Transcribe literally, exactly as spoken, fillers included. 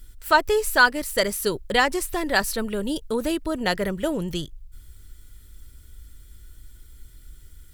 ఫతే సాగర్ సరస్సు రాజస్థాన్ రాష్ట్రంలోని ఉదయపూర్ నగరంలో ఉంది.